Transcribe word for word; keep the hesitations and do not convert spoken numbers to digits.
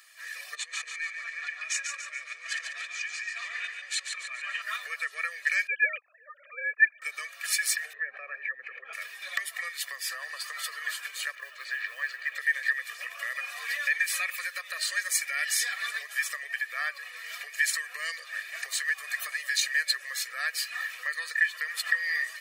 Hoje agora é um grande cidadão que precisa se movimentar na região metropolitana. Temos plano de expansão, nós estamos fazendo estudos já para outras regiões, aqui também na região metropolitana. É necessário fazer adaptações nas cidades, do ponto de vista da mobilidade, do ponto de vista urbano, possivelmente vão ter que fazer investimentos em algumas cidades, mas nós acreditamos que é um